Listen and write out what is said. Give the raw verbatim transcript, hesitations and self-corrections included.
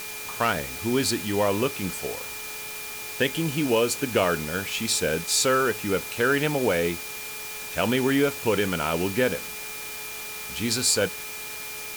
crying, "Who is it you are looking for?" Thinking he was the gardener, she said, "Sir, if you have carried him away, tell me where you have put him, and I will get him." Jesus said,